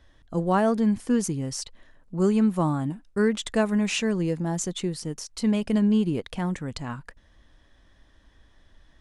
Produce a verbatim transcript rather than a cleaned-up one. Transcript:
A wild enthusiast, William Vaughan urged Governor Shirley of Massachusetts to make an immediate counterattack.